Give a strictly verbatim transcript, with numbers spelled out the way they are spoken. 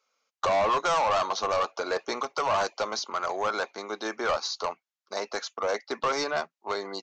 Kaaluge olemasolevate lepingute vahetamist mõne uue lepingutüübi vastu, näiteks projektipõhine või